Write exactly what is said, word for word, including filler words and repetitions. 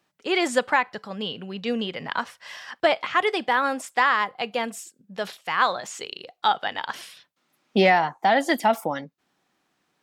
it is a practical need. We do need enough. But how do they balance that against the fallacy of enough? Yeah, that is a tough one.